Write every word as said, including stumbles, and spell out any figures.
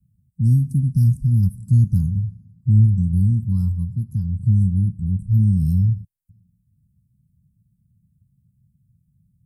Nếu chúng ta thanh lập cơ tạng, luồng điện hòa hợp với càn khôn vũ trụ thanh nhẹ,